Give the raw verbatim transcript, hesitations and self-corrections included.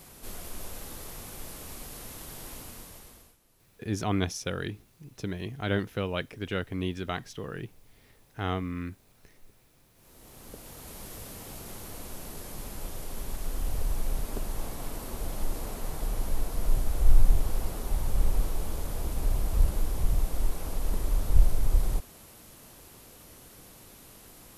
is unnecessary to me. I don't feel like the Joker needs a backstory. Um,